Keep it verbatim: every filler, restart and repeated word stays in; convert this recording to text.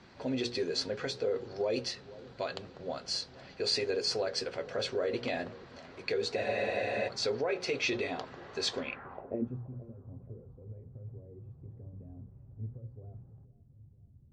Let me just do this. Let me press the right button once. You'll see that it selects it. If I press right again, it goes down. So right takes you down the screen. And just keep going through. So as I press right, it just keeps going down. And you press left.